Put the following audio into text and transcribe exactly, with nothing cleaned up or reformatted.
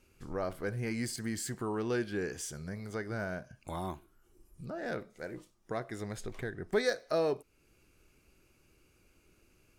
rough. And he used to be super religious and things like that. Wow. No, yeah, Eddie Brock is a messed up character. But yeah, uh,